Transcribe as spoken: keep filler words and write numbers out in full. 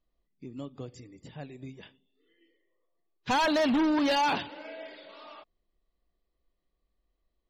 You've not gotten it. Hallelujah. Hallelujah.